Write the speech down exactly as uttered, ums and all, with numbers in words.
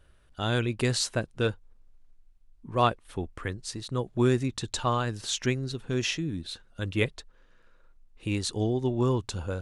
I only guess that the rightful prince is not worthy to tie the strings of her shoes, and yet he is all the world to her.